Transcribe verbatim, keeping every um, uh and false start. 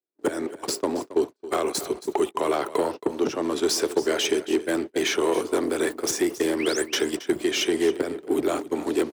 azt a mottót választottuk, hogy Kaláka, pontosan az összefogás jegyében, és az emberek, a székely emberek segítőkészségében. Úgy látom, hogy